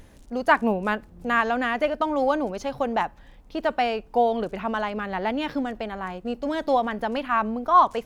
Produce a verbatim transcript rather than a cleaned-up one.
รู้จักหนูมานานแล้วนะเจ๊ก็ต้องรู้ว่าหนูไม่ใช่คนแบบที่จะไปโกงหรือไปทำอะไรมันแล้วและเนี่ยคือมันเป็นอะไรนี่ตัวเมื่อตัวมันจะไม่ทำมึงก็ออกไป